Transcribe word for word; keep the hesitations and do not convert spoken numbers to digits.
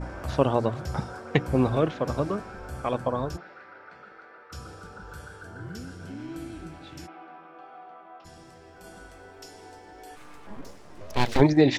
فرهضة. نهار فرهضة على فرهضة. الجيمز دي